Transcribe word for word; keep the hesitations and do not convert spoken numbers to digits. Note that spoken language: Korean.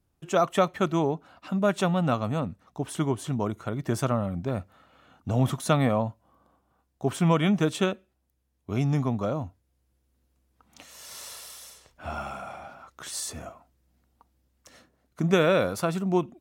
쫙쫙 펴도 한 발짝만 나가면 곱슬곱슬 머리카락이 되살아나는데 너무 속상해요. 곱슬머리는 대체 왜 있는 건가요? 아, 글쎄요. 근데 사실은 뭐